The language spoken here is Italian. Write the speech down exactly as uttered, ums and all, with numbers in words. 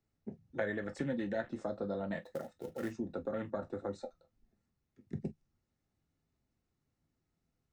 La rilevazione dei dati fatta dalla Netcraft risulta però in parte falsata.